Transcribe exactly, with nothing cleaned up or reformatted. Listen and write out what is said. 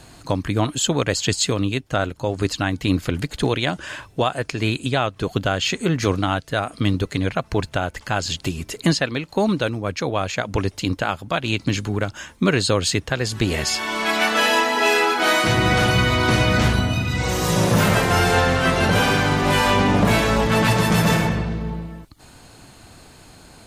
kompli jonqsu restrizzjonijiet tal-COVID nineteen fil-Victoria waqt li jgħaddu ħdax il-ġurnata minn kien irrappurtat każ ġdid. Inselmilkom dan huwa ġewwa xaq bulettin ta' aħbarijiet miġbura mir-riżorsi tal-S B S.